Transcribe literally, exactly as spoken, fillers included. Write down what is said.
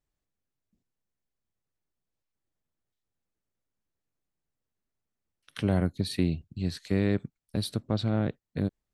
Claro que sí. Y es que esto pasa